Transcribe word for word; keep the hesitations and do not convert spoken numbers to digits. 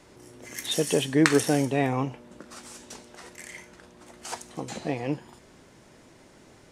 set this goober thing down on the pan.